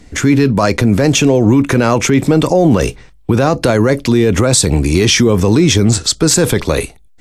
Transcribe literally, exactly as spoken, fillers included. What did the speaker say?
treated by conventional root canal treatment only, without directly addressing the issue of the lesions specifically.